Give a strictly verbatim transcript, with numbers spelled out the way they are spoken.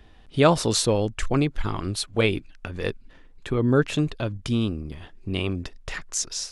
He also sold twenty pounds weight of it to a merchant of Digne named Taxus.